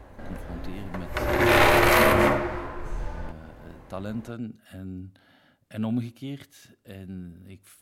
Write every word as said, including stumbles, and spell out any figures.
confrontering met uh, talenten en, en omgekeerd. En ik